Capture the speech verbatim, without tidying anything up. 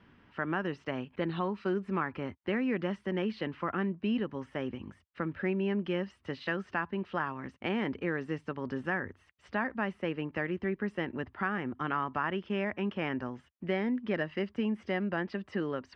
For Mother's Day, then Whole Foods Market. They're your destination for unbeatable savings. From premium gifts to show-stopping flowers and irresistible desserts. Start by saving thirty-three percent with Prime on all body care and candles. Then get a fifteen-stem bunch of tulips